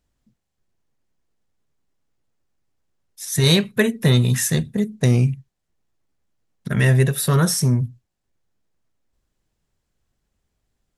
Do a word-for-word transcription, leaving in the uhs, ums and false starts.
Sempre tem, sempre tem. Na minha vida funciona assim.